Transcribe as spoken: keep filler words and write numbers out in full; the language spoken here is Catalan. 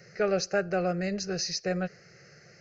Que l'estat d'elements de sistema